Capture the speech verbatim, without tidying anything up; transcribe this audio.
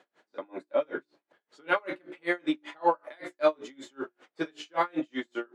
amongst others. So now I'm going to compare the Power X L juicer to the Shine juicer